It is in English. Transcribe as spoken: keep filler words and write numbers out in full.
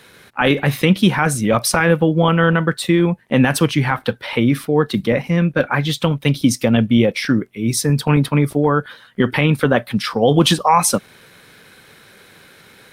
I, I think he has the upside of a one or a number two, and that's what you have to pay for to get him. But I just don't think he's going to be a true ace in twenty twenty-four. You're paying for that control, which is awesome.